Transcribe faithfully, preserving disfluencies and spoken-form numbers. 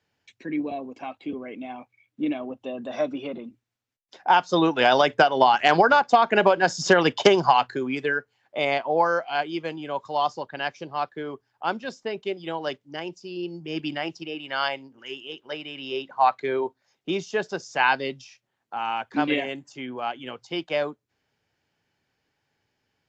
pretty well with Hawk two right now, you know, with the, the heavy hitting. Absolutely. I like that a lot. And we're not talking about necessarily King Haku either, uh, or uh, even, you know, Colossal Connection Haku. I'm just thinking, you know, like nineteen, maybe nineteen eighty-nine, late, late eighty-eight Haku. He's just a savage uh, coming yeah. in to, uh, you know, take out